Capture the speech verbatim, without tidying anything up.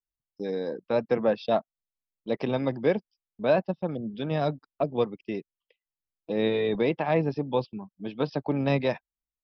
آه، تلات ارباع الشعب. لكن لما كبرت بدات افهم ان الدنيا أج- اكبر بكتير. آه، بقيت عايز اسيب بصمه، مش بس اكون ناجح